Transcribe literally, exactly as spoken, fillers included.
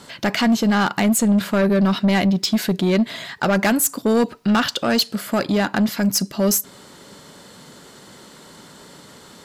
Da kann ich in einer einzelnen Folge noch mehr in die Tiefe gehen. Aber ganz grob, macht euch, bevor ihr anfangt zu posten,